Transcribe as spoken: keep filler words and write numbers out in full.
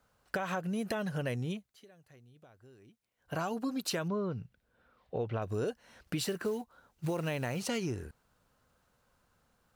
गाहागनि दान होनायनि थिरांथानि बागै रावबो मिथियामोन, अब्लाबो बिसोरखौ बरनायनाय जायो।